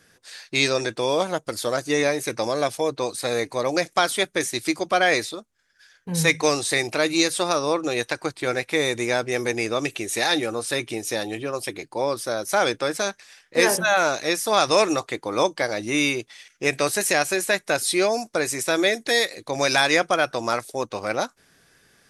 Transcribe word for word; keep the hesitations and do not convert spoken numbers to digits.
y donde todas las personas llegan y se toman la foto, se decora un espacio específico para eso. Se Mm. concentra allí esos adornos y estas cuestiones que diga bienvenido a mis quince años, no sé, quince años, yo no sé qué cosa, ¿sabe? Todas esas, Claro. esa, esos adornos que colocan allí. Y entonces se hace esa estación precisamente como el área para tomar fotos, ¿verdad?